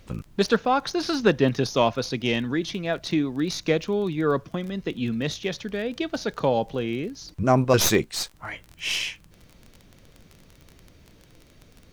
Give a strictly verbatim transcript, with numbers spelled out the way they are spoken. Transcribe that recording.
Mister Fox, this is the dentist's office again, reaching out to reschedule your appointment that you missed yesterday. Give us a call, please. Number six. All right, shh.